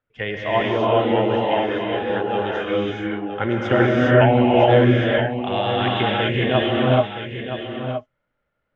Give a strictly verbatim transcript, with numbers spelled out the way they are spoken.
Case audio for those who, I mean, started all there. Uh, I can't thank you enough.